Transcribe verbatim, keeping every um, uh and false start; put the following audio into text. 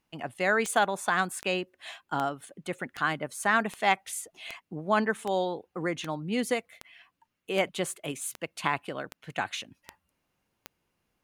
a very subtle soundscape of different kind of sound effects, wonderful original music. It just a spectacular production.